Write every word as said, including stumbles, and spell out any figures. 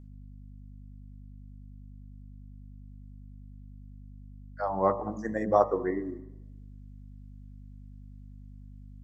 क्या हुआ? कौन सी नई बात हो गई?